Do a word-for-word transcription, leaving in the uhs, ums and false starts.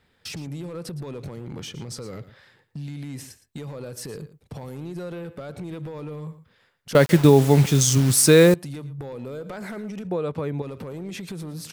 میدی یه حالت بالا پایین باشه. مثلا لیلیث یه حالت پایینی داره بعد میره بالا، ترک دوم که زوسه دیگه بالا، بعد همینجوری بالا پایین بالا پایین میشه که